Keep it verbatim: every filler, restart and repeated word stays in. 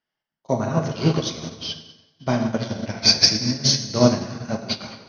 Com en altres ocasions, van presentar-se signes d'on anar a buscar-lo.